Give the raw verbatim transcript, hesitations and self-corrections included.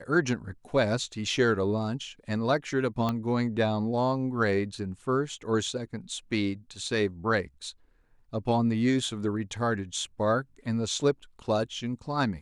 urgent request, he shared a lunch and lectured upon going down long grades in first or second speed to save brakes, upon the use of the retarded spark and the slipped clutch in climbing.